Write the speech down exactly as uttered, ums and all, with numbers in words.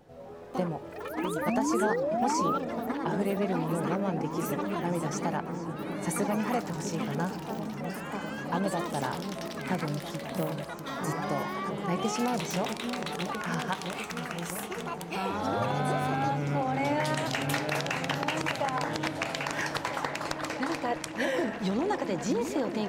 でも私がもし溢れ出るものを我慢できず涙したらさすがに晴れてほしいかな。雨だったら多分きっとずっと泣いてしまうでしょ。ははこれはなんかなんかよく世の中で人生を転